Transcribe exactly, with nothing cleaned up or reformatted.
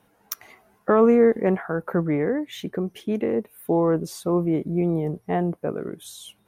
Earlier in her career she competed for the Soviet Union and Belarus.